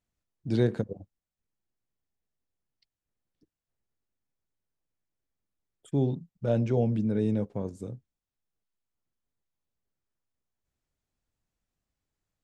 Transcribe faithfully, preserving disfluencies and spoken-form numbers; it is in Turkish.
Direğe kadar. Tool bence on bin lira yine fazla.